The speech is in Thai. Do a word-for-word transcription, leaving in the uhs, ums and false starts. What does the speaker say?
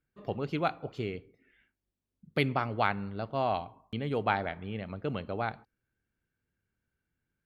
ผมก็คิดว่าโอเคเป็นบางวันแล้วก็มีนโยบายแบบนี้เนี่ยมันก็เหมือนกับว่า